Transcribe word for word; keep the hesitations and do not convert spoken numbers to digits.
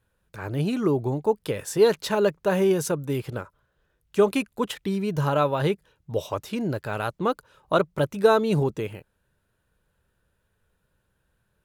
पता नहीं लोगों को कैसे अच्छा लगता है ये सब देखना, क्योंकि कुछ टीवी धारावाहिक बहुत ही नकारात्मक और प्रतिगामी होते हैं।